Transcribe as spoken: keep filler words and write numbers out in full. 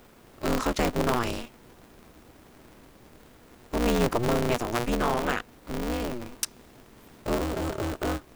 เออเข้าใจกูหน่อยก็มีอยู่กับมึงเนี่ยสองคนพี่น้องอ่ะอืมเออเออเออ